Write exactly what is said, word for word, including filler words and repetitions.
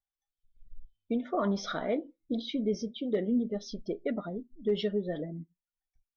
Une fois en Israël, il suit des études à l'université hébraïque de Jérusalem.